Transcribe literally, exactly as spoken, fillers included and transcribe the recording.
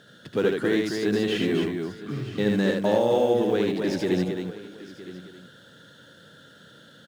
but it creates an issue in that all the weight is getting